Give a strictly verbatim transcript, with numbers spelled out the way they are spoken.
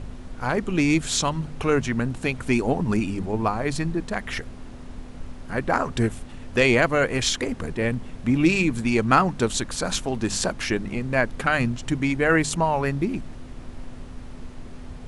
I believe some clergymen think the only evil lies in detection. I doubt if they ever escape it, and believe the amount of successful deception in that kind to be very small indeed.